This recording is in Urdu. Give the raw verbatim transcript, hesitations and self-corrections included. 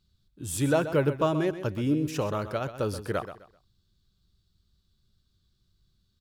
ضلع کڈپہ میں قدیم شعراء کا تذکرہ